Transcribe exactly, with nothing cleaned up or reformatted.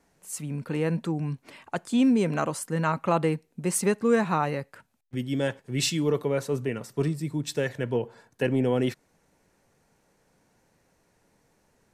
svým klientům a tím jim narostly náklady, vysvětluje Hájek. Vidíme vyšší úrokové sazby na spořících účtech nebo termínovaných